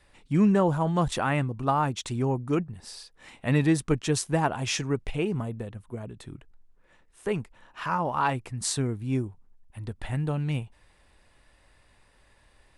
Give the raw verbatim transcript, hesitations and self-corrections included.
You know how much I am obliged to your goodness, and it is but just that I should repay my debt of gratitude. Think how I can serve you, and depend on me."